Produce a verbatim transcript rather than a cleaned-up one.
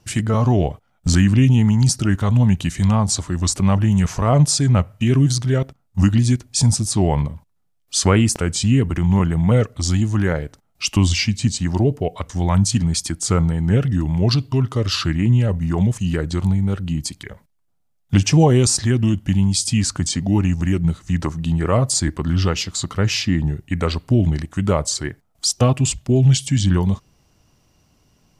Фигаро. Заявление министра экономики, финансов и восстановления Франции на первый взгляд выглядит сенсационно. В своей статье Брюно Ле Мэр заявляет, что защитить Европу от волатильности цен на энергию может только расширение объемов ядерной энергетики. Для чего АЭС следует перенести из категории вредных видов генерации, подлежащих сокращению и даже полной ликвидации, в статус полностью зеленых